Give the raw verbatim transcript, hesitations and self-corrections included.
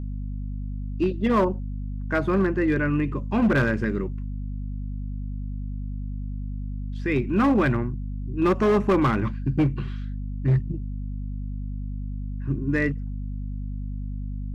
Y yo, casualmente, yo era el único hombre de ese grupo. Sí, no, bueno, no todo fue malo. De